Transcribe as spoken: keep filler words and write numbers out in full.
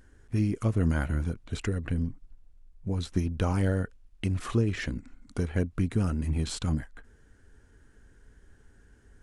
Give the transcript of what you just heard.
The other matter that disturbed him was the dire inflation that had begun in his stomach.